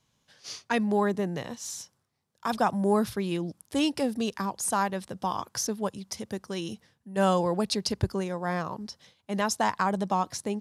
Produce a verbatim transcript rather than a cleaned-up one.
I'm more than this. I've got more for you. Think of me outside of the box of what you typically know or what you're typically around. And that's that out of the box thinking.